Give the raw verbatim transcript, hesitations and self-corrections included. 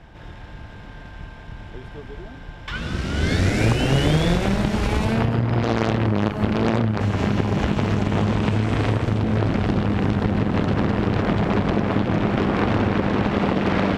Are you still videoing?